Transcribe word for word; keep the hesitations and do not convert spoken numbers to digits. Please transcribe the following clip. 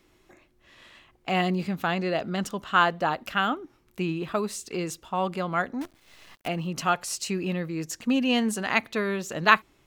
And you can find it at mental pod dot com. The host is Paul Gilmartin, and he talks to interviews comedians and actors and actors